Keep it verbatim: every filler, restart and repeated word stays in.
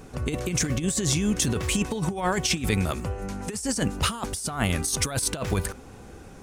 It introduces you to the people who are achieving them. This isn't pop science dressed up with